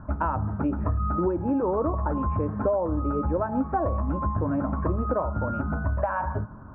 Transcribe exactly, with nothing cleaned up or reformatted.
Absi. Due di loro, Alice Soldi e Giovanni Salemi, sono i nostri microfoni.